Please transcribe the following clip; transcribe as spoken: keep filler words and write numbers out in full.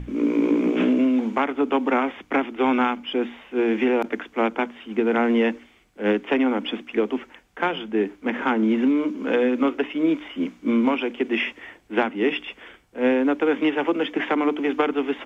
Bardzo dobra, sprawdzona przez wiele lat eksploatacji, generalnie ceniona przez pilotów. Każdy mechanizm no, z definicji może kiedyś zawieść, natomiast niezawodność tych samolotów jest bardzo wysoka.